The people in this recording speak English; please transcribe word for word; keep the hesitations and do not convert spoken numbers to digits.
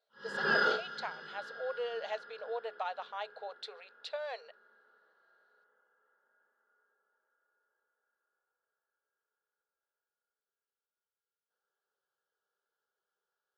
The city of Cape Town has, ordered, has been ordered by the High Court to return